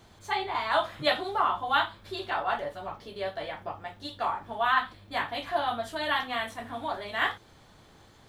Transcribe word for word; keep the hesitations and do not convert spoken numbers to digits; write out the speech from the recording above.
ใช่แล้วอย่าเพิ่งบอกเพราะว่าพี่กะว่าเดี๋ยวจะบอกทีเดียวแต่อยากบอกแม็กกี้ก่อนเพราะว่าอยากให้เธอมาช่วยรันงานฉันทั้งหมดเลยนะ